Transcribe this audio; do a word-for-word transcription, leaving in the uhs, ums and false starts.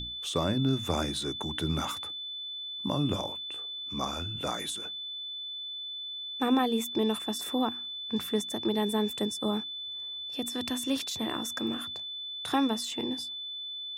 Seine weise gute Nacht. Mal laut, mal leise. Mama liest mir noch was vor und flüstert mir dann sanft ins Ohr. Jetzt wird das Licht schnell ausgemacht. Träum was Schönes.